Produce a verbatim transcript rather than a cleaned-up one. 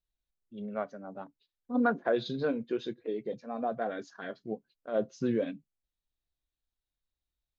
移民到加拿大，他们才真正就是可以给加拿大带来财富、呃资源。